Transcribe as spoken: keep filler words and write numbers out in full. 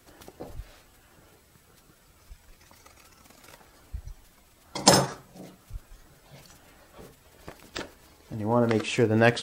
And you want to make sure the next